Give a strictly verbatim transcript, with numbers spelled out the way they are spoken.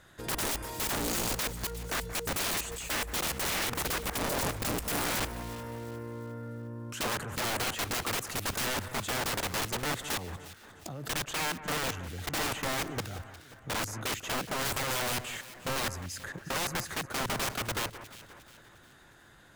Przełakrowała się do kocki gitarę, powiedziała, że bardzo by chciał. Ale to raczej niemożliwe. Chyba się uda. Wraz z gościem poznać nazwisk. Nazwisk kandydatów do